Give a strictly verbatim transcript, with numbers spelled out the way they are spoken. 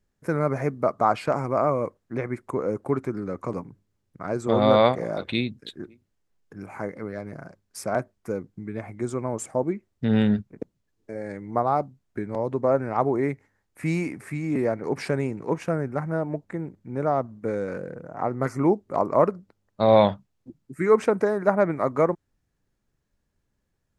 اللي انا بحب بعشقها بقى لعبة كو- كرة القدم. عايز اقول لك اه آه، اكيد. الح... يعني ساعات بنحجزه انا واصحابي امم. آه، ملعب، بنقعدوا بقى نلعبوا ايه، في في يعني اوبشنين، اوبشن اللي احنا ممكن نلعب آه، على المغلوب على الارض، اه. وفي اوبشن تاني اللي احنا بنأجره